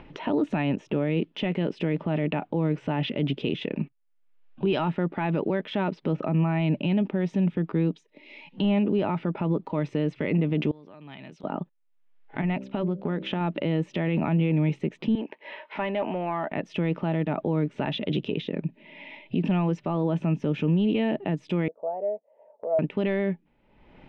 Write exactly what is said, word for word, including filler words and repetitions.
Tell a science story, check out storyclutter dot org slash education. We offer private workshops both online and in person for groups, and we offer public courses for individuals online as well. Our next public workshop is starting on January sixteenth. Find out more at storyclutter dot org slash education. You can always follow us on social media at Storyclutter. We're on Twitter,